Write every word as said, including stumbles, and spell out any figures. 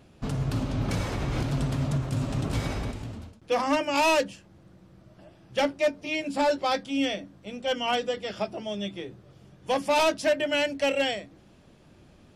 तो हम आज जबकि तीन साल बाकी हैं इनके मुआहदे के खत्म होने के, वफाक से डिमांड कर रहे हैं